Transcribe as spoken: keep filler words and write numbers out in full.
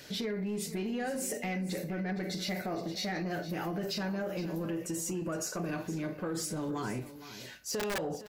share these videos, and remember to check out the channel, the other channel, in order to see what's coming up in your personal life. So